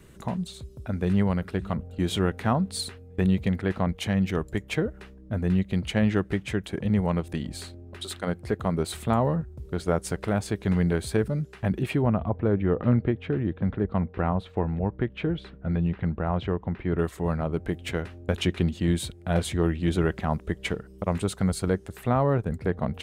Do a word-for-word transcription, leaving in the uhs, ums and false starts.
icons, and then you want to click on user accounts. Then you can click on change your picture, and then you can change your picture to any one of these. I'm just going to click on this flower because that's a classic in Windows seven. And if you want to upload your own picture, you can click on browse for more pictures, and then you can browse your computer for another picture that you can use as your user account picture. But I'm just going to select the flower, then click on